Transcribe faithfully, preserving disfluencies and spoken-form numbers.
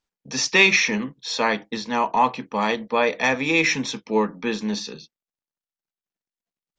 The station site is now occupied by aviation support businesses.